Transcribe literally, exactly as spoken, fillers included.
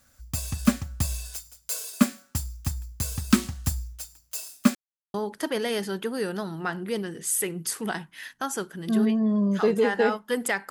我特别累的时候，就会有那种埋怨的心出来，到时候可能就会嗯，吵对对架到对。更加